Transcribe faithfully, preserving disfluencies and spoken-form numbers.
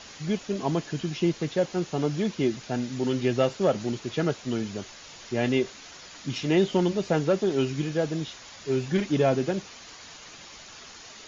Üzgünsün ama kötü bir şey seçersen sana diyor ki sen bunun cezası var. Bunu seçemezsin o yüzden. Yani işin en sonunda sen zaten özgür iraden özgür iradeden